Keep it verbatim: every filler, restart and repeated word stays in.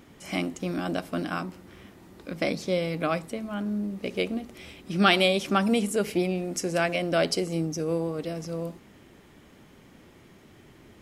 Hängt immer davon ab, welche Leute man begegnet. Ich meine, ich mag nicht so viel zu sagen, Deutsche sind so oder so.